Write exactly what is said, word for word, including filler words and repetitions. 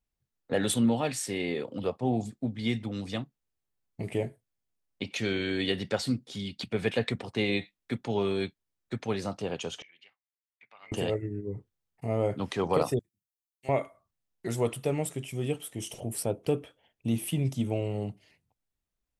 La leçon de morale, c'est on ne doit pas ou- oublier d'où on vient Ok. et qu'il y a des personnes qui, qui peuvent être là que pour, tes, que pour, euh, que pour les intérêts, tu vois ce que je veux dire? Que par Ok, ouais, intérêt. je vois. Ouais, ouais. Donc euh, Après, voilà. c'est, moi, je vois totalement ce que tu veux dire parce que je trouve ça top, les films qui vont